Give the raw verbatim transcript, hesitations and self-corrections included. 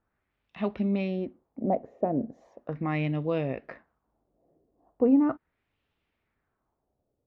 helping me make sense of my inner work. But you know,